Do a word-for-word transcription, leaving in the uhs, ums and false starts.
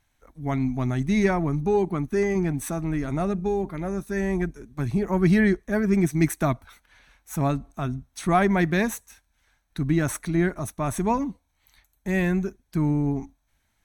one one idea, one book, one thing, and suddenly another book, another thing. But here, over here, everything is mixed up. So I'll I'll try my best to be as clear as possible, and to